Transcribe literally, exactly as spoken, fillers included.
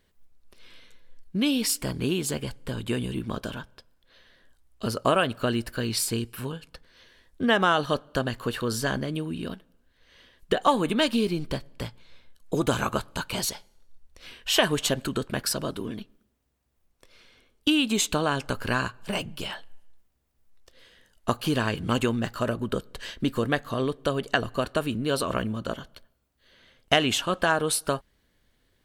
Nézte, nézegette a gyönyörű madarat. Az aranykalitka is szép volt, nem állhatta meg, hogy hozzá ne nyúljon. De ahogy megérintette, odaragadt a keze. Sehogy sem tudott megszabadulni. Így is találtak rá reggel. A király nagyon megharagudott, mikor meghallotta, hogy el akarta vinni az aranymadarat. El is határozta,